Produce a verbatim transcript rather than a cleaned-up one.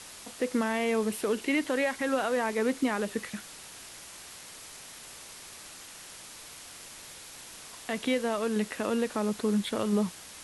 اتفق معايا، وبس قلتي لي طريقة حلوة قوي عجبتني على فكرة. اكيد هقولك هقولك على طول ان شاء الله.